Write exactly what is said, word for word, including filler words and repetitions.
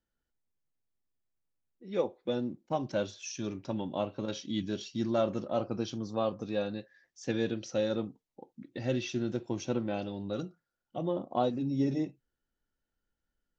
Yok, ben tam tersi düşünüyorum. Tamam, arkadaş iyidir. Yıllardır arkadaşımız vardır yani. Severim, sayarım. Her işine de koşarım yani onların. Ama ailenin yeri